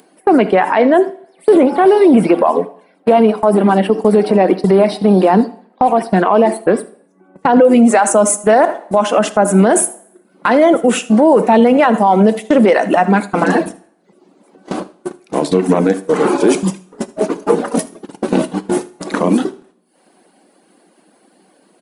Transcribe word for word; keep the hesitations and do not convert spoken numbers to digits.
ko'maka aynan sizning tanlovingizga bog'liq. Ya'ni hozir mana shu ko'zochlar ichida yashiringan qog'ozchani olasiz. Tanlovingiz asosida bosh oshpazimiz aynan ushbu tanlangan taomni pishirib beradilar. Marhamat. Hozir mana ko'rasiz. Qani?